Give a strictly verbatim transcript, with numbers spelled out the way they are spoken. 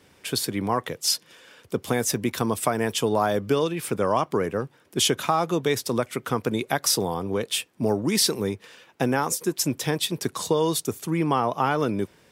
electricity markets. The plants had become a financial liability for their operator, the Chicago-based electric company Exelon, which, more recently, announced its intention to close the Three Mile Island nuclear